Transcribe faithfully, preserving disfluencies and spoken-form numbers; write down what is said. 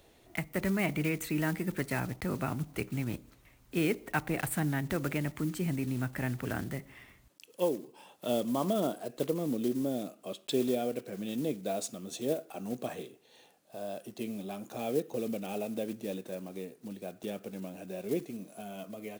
ඇත්තටම ඇඩිලේඩ් ශ්‍රී ලාංකික ප්‍රජාවට ඔබ අමුත්තෙක් නෙමෙයි. ඒත් අපේ අසන්නන්ට ඔබ ගැන පුංචි හැඳින්වීමක් කරන්න පුළුවන්ද? ඔව්. මම ඇත්තටම මුලින්ම ඔස්ට්‍රේලියාවට පැමිණෙන්නේ එක්දාස් නවසිය අනූ පහේ. ඉතින් ලංකාවේ කොළඹ නාලන්දා විද්‍යාලයේ තමයි මගේ මූලික අධ්‍යාපනය මම හැදෑරුවේ. ඉතින් මගේ